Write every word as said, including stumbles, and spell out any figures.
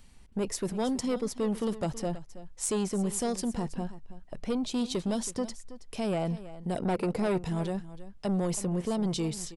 Mix with one tablespoonful of butter, season with salt and pepper, a pinch each of mustard, cayenne, nutmeg and curry powder, and moisten with lemon juice.